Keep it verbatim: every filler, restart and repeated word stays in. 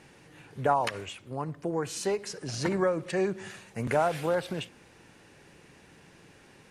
dollars. one four six zero two. And God bless Mister